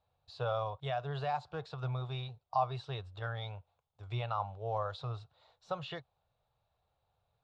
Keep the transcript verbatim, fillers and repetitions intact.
So yeah, there's aspects of the movie. Obviously, it's during the Vietnam War, so there's some shit